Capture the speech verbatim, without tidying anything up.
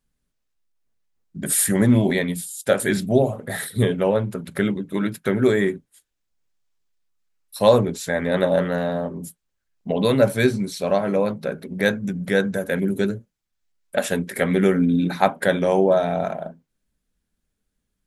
ده في يومين و- يعني في, في اسبوع لو انت بتتكلم بتقول انتوا بتعملوا ايه خالص. يعني انا انا موضوع نرفزني الصراحه، لو انت أنتوا بجد بجد هتعملوا كده عشان تكملوا الحبكه اللي هو